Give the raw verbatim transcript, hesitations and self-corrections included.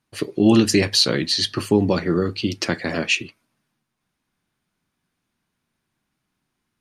for all of the episodes is performed by Hiroki Takahashi.